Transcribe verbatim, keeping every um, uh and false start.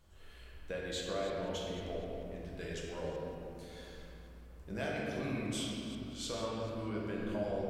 that describe most people in today's world. And that includes some who have been called